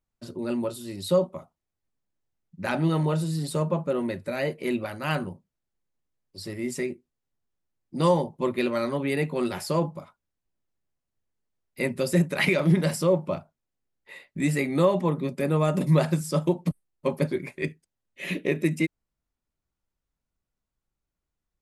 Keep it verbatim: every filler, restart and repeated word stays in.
un almuerzo sin sopa. Dame un almuerzo sin sopa, pero me trae el banano. Entonces dicen, no, porque el banano viene con la sopa. Entonces tráigame una sopa. Dicen, no, porque usted no va a tomar sopa. Pero que este chiste